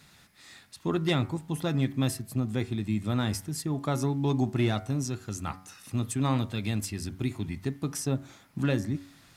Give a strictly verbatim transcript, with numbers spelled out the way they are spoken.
Според Дянков, последният месец на две хиляди и дванадесета се е оказал благоприятен за хазната. В Националната агенция за приходите пък са влезли